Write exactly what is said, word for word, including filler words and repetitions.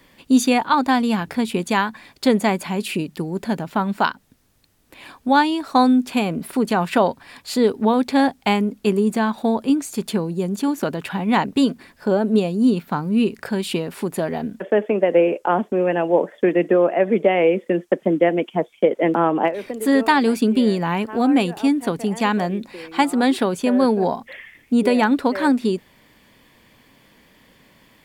一些澳大利亚科学家正在采取独特的方法。Y. Hong Tam 副教授是 Walter and Eliza Hall Institute 研究所的传染病和免疫防御科学负责人。The first thing that they asked me when I walked through the door every day since the pandemic has hit, and um, I opened the door. 自大流行病以来，我每天走进家门，孩子们首先问我：“你的羊驼抗体